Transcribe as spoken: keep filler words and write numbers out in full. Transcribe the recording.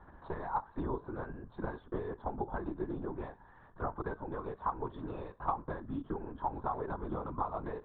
제 악시오 쓰는 지난십일 정부 관리들 인용해 트럼프 대통령의 장모진이 다음 달 미중 정상회담을 여는 방안을